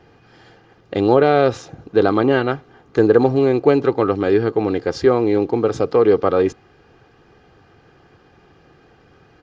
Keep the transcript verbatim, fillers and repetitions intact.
En horas de la mañana tendremos un encuentro con los medios de comunicación y un conversatorio para